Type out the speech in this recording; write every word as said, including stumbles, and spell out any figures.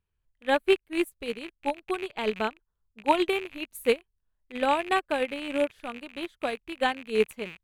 Rafi Chris পেরির Konkani album golden হিটসে Lorna কর্ডেইরোর সঙ্গে বেশ কয়েকটি গান গেয়েছেন।